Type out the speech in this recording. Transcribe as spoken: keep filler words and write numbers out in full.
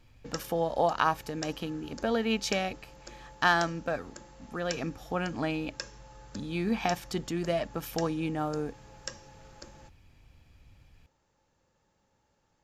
before or after making the ability check, um, but really importantly, you have to do that before you know